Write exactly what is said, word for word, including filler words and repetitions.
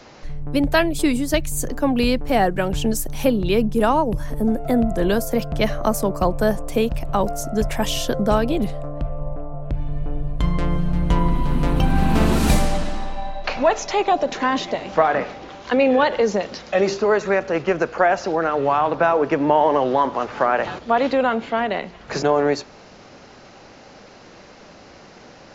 Vinteren tjue tjueseks kan bli P R-bransjens hellige gral, en endeløs rekke av såkalte Take Out the Trash-dager. What's Take Out the Trash Day? Friday. I mean, what is it? Any stories we have to give the press that we're not wild about, we give them all in a lump on Friday. Why do you do it on Friday? Because no one reads